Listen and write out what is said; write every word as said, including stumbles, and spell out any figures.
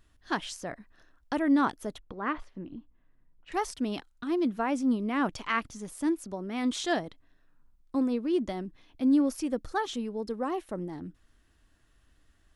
Hush, sir. Utter not such blasphemy. Trust me, I am advising you now to act as a sensible man should. Only read them, and you will see the pleasure you will derive from them.